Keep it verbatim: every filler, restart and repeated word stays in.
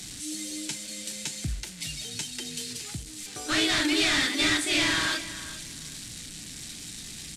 오이가 미야 안녕하세요.